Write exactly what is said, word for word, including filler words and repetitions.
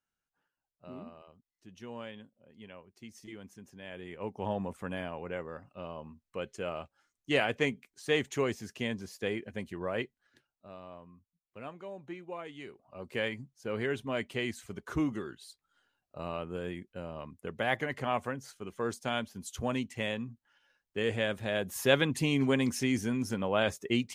uh, mm-hmm. to join, uh, you know, T C U in Cincinnati, Oklahoma for now, whatever. Um, but uh, yeah, I think safe choice is Kansas State. I think you're right. Um, but I'm going B Y U. Okay. So here's my case for the Cougars. Uh, they, um, they're back in a conference for the first time since twenty ten. They have had seventeen winning seasons in the last eighteen